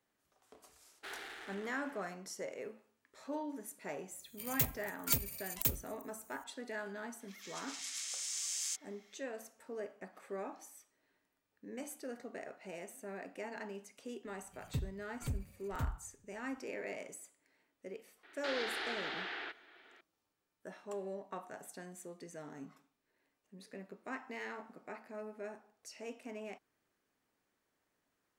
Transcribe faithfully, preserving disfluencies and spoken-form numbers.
I'm now going to pull this paste right down the stencil. So I want my spatula down nice and flat and just pull it across. Missed a little bit up here, so again I need to keep my spatula nice and flat. The idea is that it fills in the whole of that stencil design. So I'm just going to go back now, go back over, take any